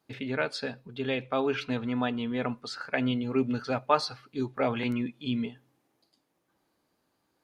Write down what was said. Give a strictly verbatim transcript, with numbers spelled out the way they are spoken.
Российская Федерация уделяет повышенное внимание мерам по сохранению рыбных запасов и управлению ими.